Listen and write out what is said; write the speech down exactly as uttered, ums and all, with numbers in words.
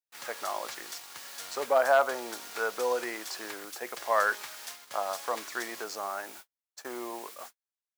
technologies. So by having the ability to take apart uh, from three D design to a